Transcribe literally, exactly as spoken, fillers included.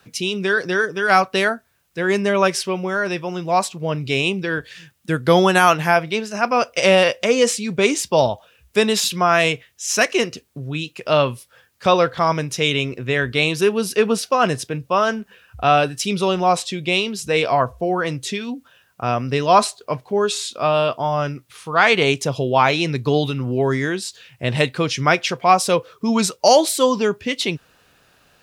team. They're they're they're out there. They're in there like swimwear. They've only lost one game. They're they're going out and having games. How about uh, A S U baseball? Finished my second week of color commentating their games. It was it was fun. It's been fun. Uh, the team's only lost two games. They are four and two. Um, they lost, of course, uh, on Friday to Hawaii in the Golden Warriors, and head coach Mike Trapasso, who was also their pitching.